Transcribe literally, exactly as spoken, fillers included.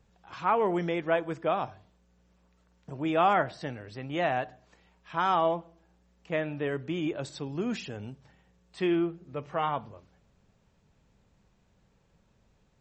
how are we made right with God? We are sinners, and yet, how can there be a solution to the problem?